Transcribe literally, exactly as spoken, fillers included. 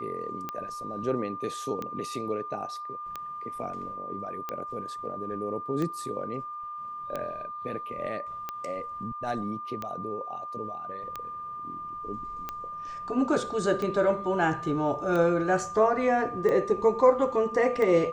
che mi interessa maggiormente sono le singole task che fanno i vari operatori a seconda delle loro posizioni, eh, perché è da lì che vado a trovare eh, i problemi. Comunque scusa, ti interrompo un attimo, uh, la storia, de- concordo con te che